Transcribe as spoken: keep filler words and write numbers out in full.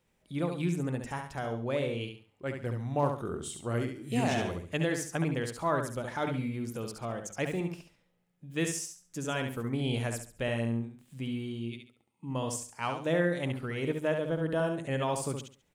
you don't use them in a tactile way. Like they're markers, right? Yeah. Usually. And there's, I mean, there's cards, but how do you use those cards? I think this design for me has been the most out there and creative that I've ever done. And it also